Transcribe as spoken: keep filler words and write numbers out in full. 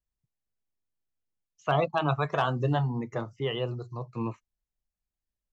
ساعتها انا فاكر عندنا ان كان في عيال بتنط من